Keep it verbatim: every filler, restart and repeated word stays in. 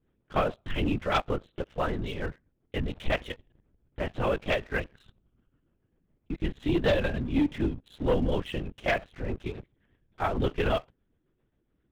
cause tiny droplets to fly in the air and then catch it. That's how a cat drinks. You can see that on YouTube, slow motion cats drinking. Uh, look it up.